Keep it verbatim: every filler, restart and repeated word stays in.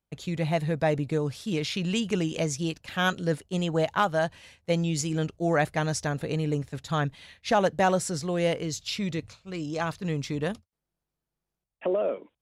Q to have her baby girl here. She legally, as yet, can't live anywhere other than New Zealand or Afghanistan for any length of time. Charlotte Ballas's lawyer is Tudor Clee. Afternoon, Tudor. Hello.